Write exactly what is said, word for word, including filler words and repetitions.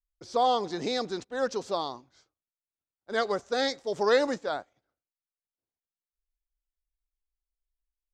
songs and hymns and spiritual songs, and that we're thankful for everything.